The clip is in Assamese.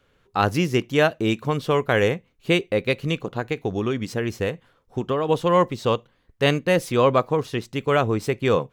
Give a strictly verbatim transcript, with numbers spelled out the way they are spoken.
আজি যেতিয়া এইখন চৰকাৰে সেই একেখিনি কথাকে ক'বলৈ বিচাৰিছে সোতৰ বছৰৰ পিছত, তেন্তে চিঞৰ-বাখৰ সৃষ্টি কৰা হৈছে কিয়?